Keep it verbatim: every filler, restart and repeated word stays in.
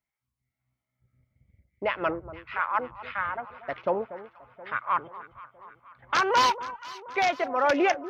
nè mình thả on thả đóแต่ chống thả on on nó kê chân vào rồi liền